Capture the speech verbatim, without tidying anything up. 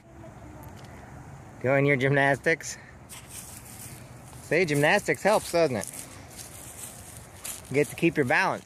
Doing your gymnastics. See, gymnastics helps, doesn't it? You get to keep your balance.